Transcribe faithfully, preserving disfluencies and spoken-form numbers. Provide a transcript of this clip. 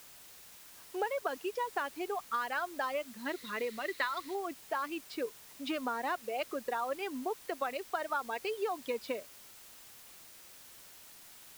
મને બગીચા સાથેનું આરામદાયક ઘર ભાડે મળતા હું ઉત્સાહિત છું, જે મારા બે કૂતરાઓને મુક્તપણે ફરવા માટે યોગ્ય છે.